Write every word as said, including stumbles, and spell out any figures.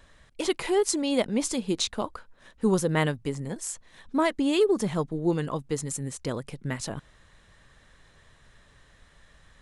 It occurred to me that Mister Hitchcock, who was a man of business, might be able to help a woman of business in this delicate matter.